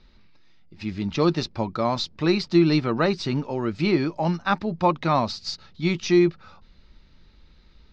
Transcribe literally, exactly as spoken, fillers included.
If you've enjoyed this podcast, please do leave a rating or review on Apple Podcasts, YouTube,